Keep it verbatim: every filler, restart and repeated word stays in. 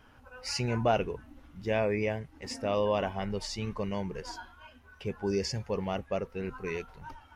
Sin embargo, ya habían estado barajando cinco nombres que pudiesen formar parte del proyecto.